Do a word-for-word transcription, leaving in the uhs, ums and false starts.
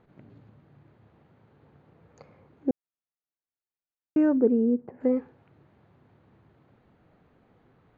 бритвы